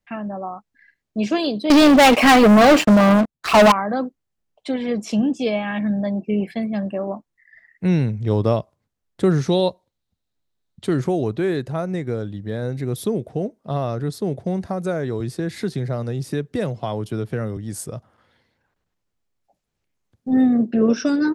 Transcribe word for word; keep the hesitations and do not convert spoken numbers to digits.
看的了。你说你最近在看，有没有什么好玩的，就是情节呀、啊、什么的，你可以分享给我。嗯，有的，就是说，就是说我对他那个里边这个孙悟空啊，这孙悟空他在有一些事情上的一些变化，我觉得非常有意思啊。嗯，比如说呢？